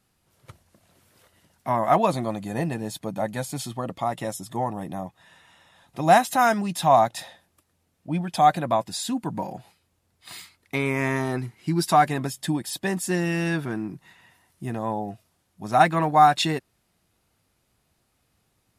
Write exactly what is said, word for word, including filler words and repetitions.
Uh, I wasn't going to get into this, but I guess this is where the podcast is going right now. The last time we talked, we were talking about the Super Bowl. And he was talking about it's too expensive and, you know, was I going to watch it?